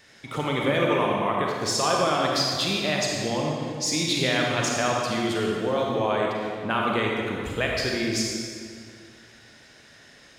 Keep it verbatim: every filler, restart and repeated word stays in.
Becoming available on the market, the Sibionics G S one C G M has helped users worldwide navigate the complexities